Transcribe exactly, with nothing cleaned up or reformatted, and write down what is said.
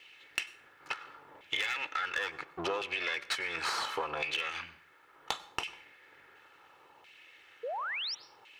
Yam and egg just be like twins for Naija.